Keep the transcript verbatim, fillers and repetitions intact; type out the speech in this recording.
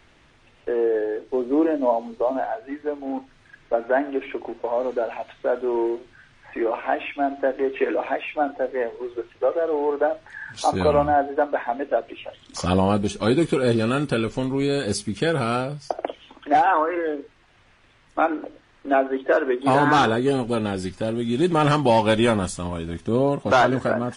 حضور نوآموزان عزیزمون و زنگ شکوفه ها رو در هفتصد و سی و هشت منطقه چهل و هشت منطقه امروز به صدا در آوردم. همکاران عزیزم به همه تبریک هست. سلامت باشید. آقای دکتر احیانا تلفن روی اسپیکر هست؟ نه آقای من نزدیکتر بگیرم. آها بله اگه مقدار نزدیکتر بگیرید. من هم باقریان هستم آقای دکتر. خوشحالم خدمت